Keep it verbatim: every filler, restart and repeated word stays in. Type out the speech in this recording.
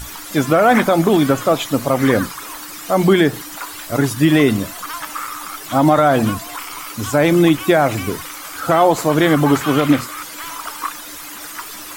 И с дарами там было и достаточно проблем. Там были разделения, аморальность, взаимные тяжбы, хаос во время богослужебных